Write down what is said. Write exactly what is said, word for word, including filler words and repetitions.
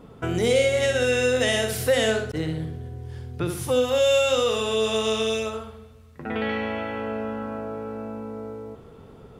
I never have felt it before.